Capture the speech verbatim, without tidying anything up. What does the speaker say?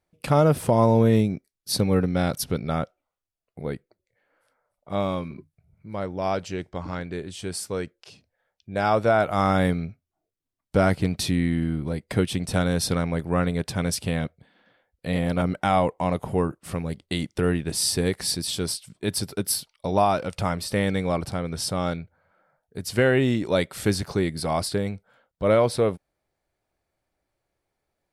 kind of following similar to Matt's, but not like um my logic behind it is just like now that I'm back into like coaching tennis and I'm like running a tennis camp and I'm out on a court from like eight thirty to six, it's just it's it's a lot of time standing, a lot of time in the sun. It's very like physically exhausting, but I also have